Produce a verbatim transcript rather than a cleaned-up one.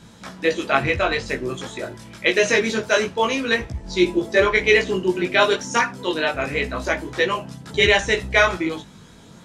de su tarjeta de Seguro Social. Este servicio está disponible si usted lo que quiere es un duplicado exacto de la tarjeta, o sea que usted no quiere hacer cambios